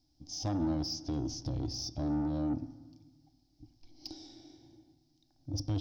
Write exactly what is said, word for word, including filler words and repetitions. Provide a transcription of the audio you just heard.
somewhere still stays, and um, especially